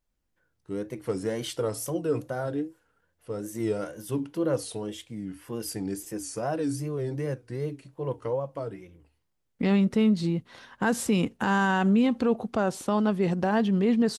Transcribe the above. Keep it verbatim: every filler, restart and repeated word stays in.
Que eu ia ter que fazer a extração dentária, fazer as obturações que fossem necessárias e eu ainda ia ter que colocar o aparelho. Eu entendi. Assim, a minha preocupação, na verdade, mesmo é